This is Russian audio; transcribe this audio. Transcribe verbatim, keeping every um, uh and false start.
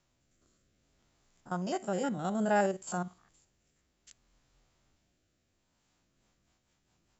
а мне твоя мама нравится